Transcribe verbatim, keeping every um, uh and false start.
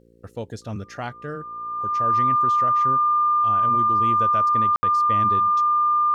We're focused on the tractor or charging infrastructure, uh, and we believe that that's going to get expanded to